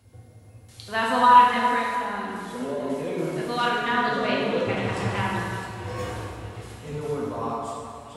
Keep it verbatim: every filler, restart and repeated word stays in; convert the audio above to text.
There's a lot of different, um, there's a lot of knowledge ways you kind of have to have. In the wood box.